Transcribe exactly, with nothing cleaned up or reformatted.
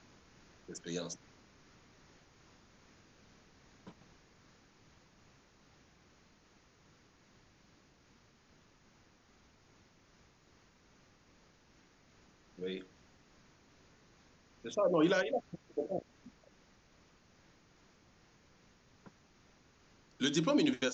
d'expérience. Oui. C'est ça, non, il a, il a... Le diplôme universitaire,